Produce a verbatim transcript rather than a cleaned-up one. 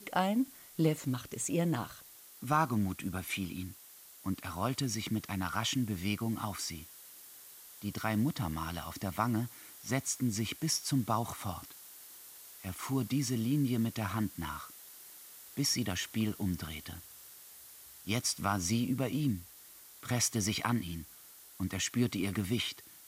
ein, Lev macht es ihr nach. Wagemut überfiel ihn, und er rollte sich mit einer raschen Bewegung auf sie. Die drei Muttermale auf der Wange setzten sich bis zum Bauch fort. Er fuhr diese Linie mit der Hand nach, bis sie das Spiel umdrehte. Jetzt war sie über ihm, presste sich an ihn, und er spürte ihr Gewicht,